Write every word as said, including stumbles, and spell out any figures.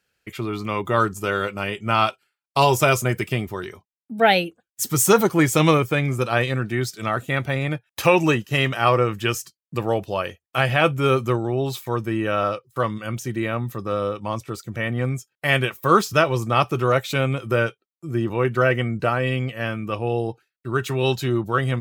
make sure there's no guards there at night, not I'll assassinate the king for you. Right. Specifically, some of the things that I introduced in our campaign totally came out of just the role play. I had the the rules for the uh from M C D M for the monstrous companions, and at first that was not the direction that the Void Dragon dying and the whole ritual to bring him